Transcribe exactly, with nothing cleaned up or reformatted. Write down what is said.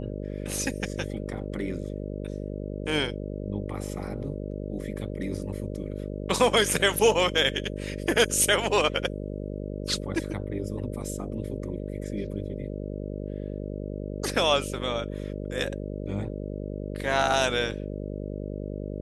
Ficar preso no passado ou ficar preso no futuro? Oh, isso é boa, velho. Isso é boa. Você pode ficar preso no passado ou no futuro. O que, que você ia preferir? Nossa, mano. É... Cara...